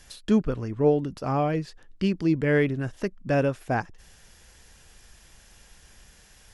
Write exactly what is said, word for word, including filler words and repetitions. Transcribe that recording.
stupidly rolled its eyes, deeply buried in a thick bed of fat.